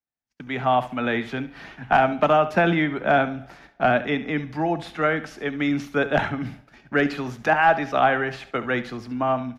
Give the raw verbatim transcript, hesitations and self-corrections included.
to be half Malaysian, um, but I'll tell you um, uh, in, in broad strokes, it means that um, Rachel's dad is Irish, but Rachel's mum